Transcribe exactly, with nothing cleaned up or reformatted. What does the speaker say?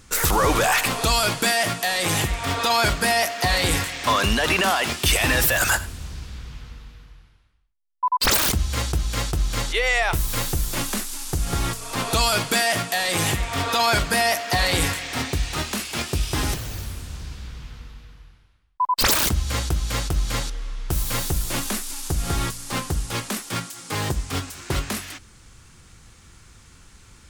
Throwback. Throw it back, ayy. Throw it back, ayy. On ninety-nine Can F M. Yeah. Throw it back, ayy. Throw it back, ayy.